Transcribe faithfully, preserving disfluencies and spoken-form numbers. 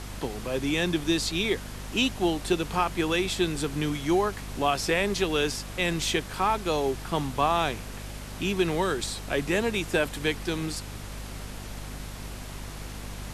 by the end of this year, equal to the populations of New York, Los Angeles, and Chicago combined. Even worse, identity theft victims